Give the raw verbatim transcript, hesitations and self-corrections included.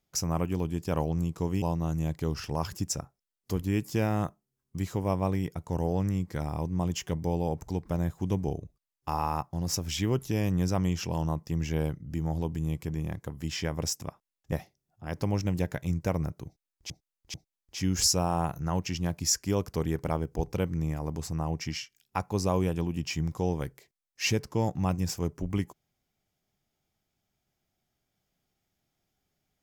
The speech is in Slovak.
ak sa narodilo dieťa roľníkovi, na nejakého šlachtica. To dieťa vychovávali ako roľníka a od malička bolo obklopené chudobou. A ono sa v živote nezamýšľalo nad tým, že by mohlo byť niekedy nejaká vyššia vrstva. Nie. A je to možné vďaka internetu. Či, či, či už sa naučíš nejaký skill, ktorý je práve potrebný, alebo sa naučíš, ako zaujať ľudí čímkoľvek. Všetko má dnes svoje publikum.